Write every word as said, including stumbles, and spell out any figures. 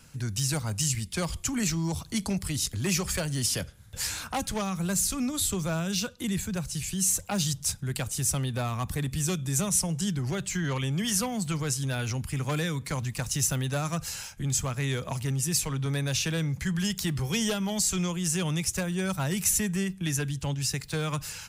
de dix heures à dix-huit heures tous les jours, y compris les jours fériés. À Thouars, la sono sauvage et les feux d'artifice agitent le quartier Saint-Médard. Après l'épisode des incendies de voitures, les nuisances de voisinage ont pris le relais au cœur du quartier Saint-Médard. Une soirée organisée sur le domaine H L M public et bruyamment sonorisée en extérieur a excédé les habitants du secteur.